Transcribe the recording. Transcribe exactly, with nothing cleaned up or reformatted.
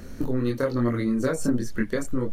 гуманитарным организациям беспрепятственного